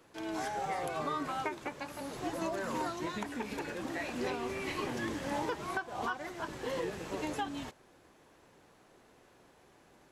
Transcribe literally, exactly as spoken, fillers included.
Water?